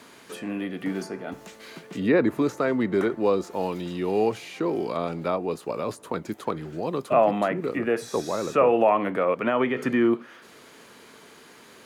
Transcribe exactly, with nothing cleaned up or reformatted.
opportunity to do this again? Yeah, the first time we did it was on your show, and that was what? That was twenty twenty-one or twenty-two? Oh my, that's a while ago. So long ago. But now we get to do